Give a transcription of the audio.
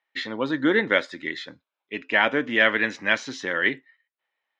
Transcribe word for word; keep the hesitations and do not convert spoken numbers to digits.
It was a good investigation. It gathered the evidence necessary